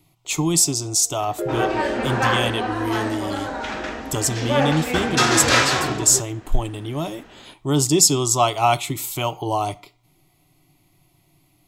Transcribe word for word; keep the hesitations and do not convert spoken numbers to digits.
choices and stuff, but in the end it really doesn't mean anything and it just takes you through the same point anyway. Whereas this, it was like I actually felt like